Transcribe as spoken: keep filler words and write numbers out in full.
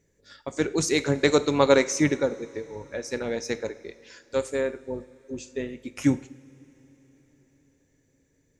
और फिर उस एक घंटे को तुम अगर एक्सीड कर देते हो ऐसे ना वैसे करके, तो फिर वो पूछते हैं कि क्यों